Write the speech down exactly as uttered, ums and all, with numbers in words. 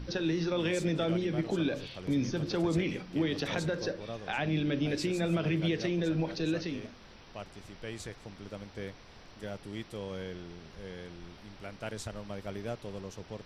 الهجرة الغير نظامية بكل من سبتة وميليا، ويتحدث عن المدينتين المغربيتين المحتلتين. Participéis, es completamente gratuito el, el implantar esa norma de calidad, todos los soportes